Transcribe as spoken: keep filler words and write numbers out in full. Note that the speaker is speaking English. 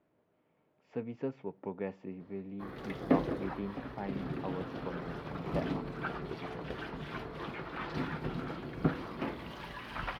Services were progressively restored within five hours from the onset of the earthquake.